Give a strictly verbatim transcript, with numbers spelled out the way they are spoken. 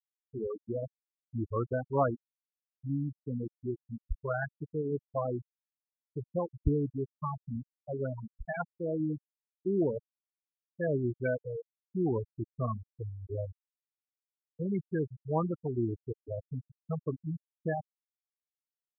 for. Yes, you heard that right. He's going to give you practical advice to help build your confidence around past failures or failures that are sure to come from your life. Amy shares wonderful leadership lessons that come from each step